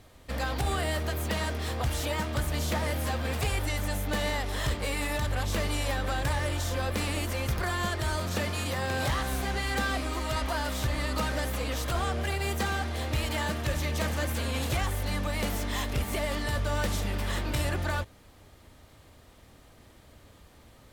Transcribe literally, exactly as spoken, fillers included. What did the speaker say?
Кому этот цвет вообще посвящается? Вы видите сны и отражения, пора еще видеть продолжение. Я собираю опавшие гордости, что приведет меня к точке черствости. Если быть предельно точным, мир про...